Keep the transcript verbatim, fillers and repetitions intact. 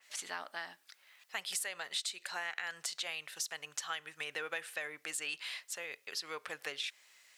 services out there. Thank you so much to Claire and to Jane for spending time with me. They were both very busy, so it was a real privilege.